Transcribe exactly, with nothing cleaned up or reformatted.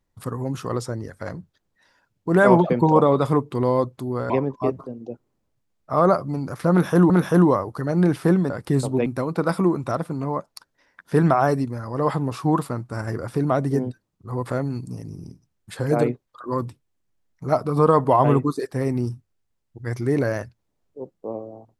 ما فرقهمش ولا ثانيه، فاهم؟ اه ولعبوا بقى فهمت اه. كوره ودخلوا بطولات و جامد جدا ده. اه لا، من الافلام الحلوه الحلوه وكمان الفيلم طب كسبه. ده. انت وانت داخله انت عارف ان هو فيلم عادي ما ولا واحد مشهور، فانت هيبقى فيلم عادي مم. جدا اللي هو فاهم يعني، مش هيضرب ايوه. الدرجه دي. لا ده ضرب وعملوا ايوه. جزء تاني وكانت ليله يعني. اوبا.